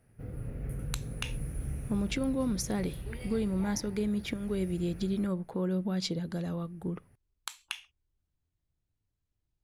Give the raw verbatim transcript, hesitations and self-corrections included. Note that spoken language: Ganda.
Omucungwa omusale guli mu maaso g'emicungwa ebiri egirina obukoola obwa kiragala waggulu.